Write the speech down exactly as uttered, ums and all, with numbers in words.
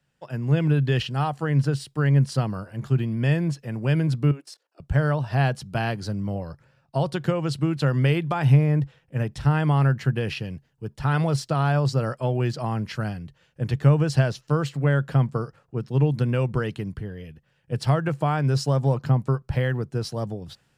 and limited edition offerings this spring and summer, including men's and women's boots, apparel, hats, bags, and more. Alta-Covas boots are made by hand in a time-honored tradition with timeless styles that are always on trend. And Tecovas has first wear comfort with little to no break-in period. It's hard to find this level of comfort paired with this level of...